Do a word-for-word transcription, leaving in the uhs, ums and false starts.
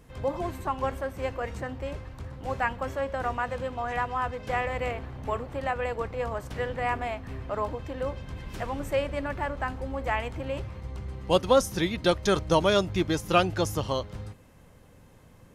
बहुत संघर्ष सी कर मु तांको सहित रमादेवी महिला महाविद्यालय रे पढ़ुला बेले गोटे हॉस्टेल रे आमे रहुथिलु एवं सेही दिन ठारू तांको मु जानिथिली। पद्मश्री डॉक्टर दमयंती बेसरांक सह